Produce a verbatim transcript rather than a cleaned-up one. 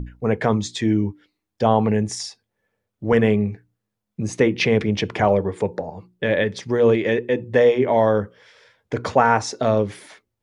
when it comes to dominance, winning, and state championship caliber football. It's really, it, it, they are the class of